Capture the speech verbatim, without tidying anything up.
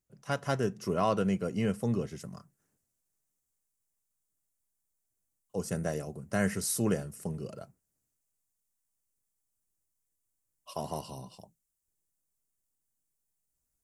他他的主要的那个音乐风格是什么？后现代摇滚，但是是苏联风格的。好好好好好。